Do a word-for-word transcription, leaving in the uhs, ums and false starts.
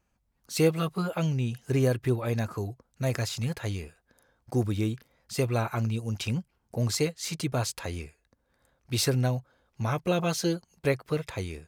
जेब्लाबो आंनि रियारभिउ आइनाखौ नायगासिनो थायो, गुबैयै जेब्ला आंनि उनथिं गंसे सिटि बास थायो। बिसोरनाव माब्लाबासो ब्रेकफोर थायो।